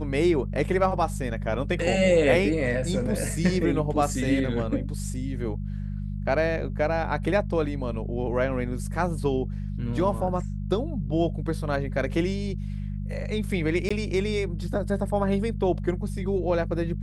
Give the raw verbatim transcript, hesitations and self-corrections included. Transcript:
no meio, é que ele vai roubar a cena, cara. Não tem como. É, é tem essa, impossível né? não roubar a cena, mano. Impossível. O cara, é, o cara, aquele ator ali, mano, o Ryan Reynolds casou Nossa. de uma forma tão boa com o personagem, cara, que ele, enfim, ele, ele, ele de certa forma reinventou, porque eu não consigo olhar pra Deadpool